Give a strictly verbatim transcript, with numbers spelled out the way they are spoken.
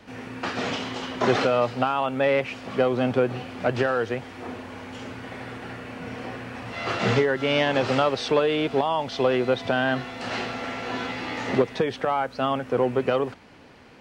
Just a nylon mesh that goes into a, a jersey. And here again is another sleeve, long sleeve this time, with two stripes on it that'll go to the